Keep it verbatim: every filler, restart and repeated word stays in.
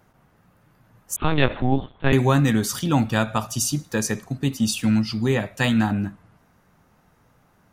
Singapour, Taïwan et le Sri Lanka participent à cette compétition jouée à Tainan.